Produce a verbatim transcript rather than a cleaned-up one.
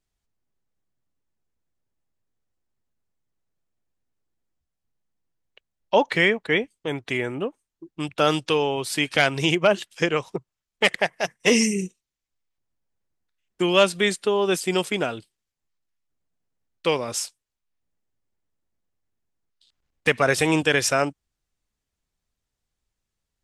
Ok, ok, entiendo. Un tanto sí caníbal, pero ¿tú has visto Destino Final? Todas. ¿Te parecen interesantes?